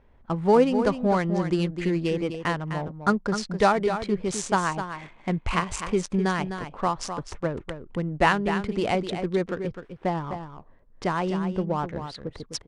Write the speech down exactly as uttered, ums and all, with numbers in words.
Avoiding the horns of the infuriated animal, Uncas darted to his side and passed his knife across the throat, when bounding to the edge of the river it fell, dyeing the waters with its